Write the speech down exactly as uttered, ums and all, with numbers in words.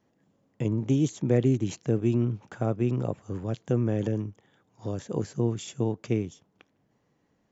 and this very disturbing carving of a watermelon was also showcased